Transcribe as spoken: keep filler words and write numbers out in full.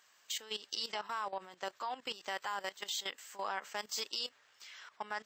除以一的话，我们的公比得到的就是负二分之一。我们